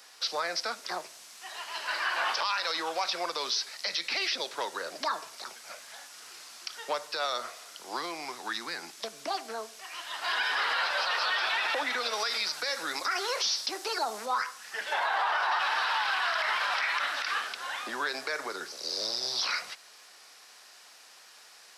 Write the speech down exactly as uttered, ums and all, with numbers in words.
Fly and stuff? No. I know, you were watching one of those educational programs. No, no. What, uh, room were you in? The bedroom. What were you doing in the ladies' bedroom? Are you stupid or what? You were in bed with her. Yeah.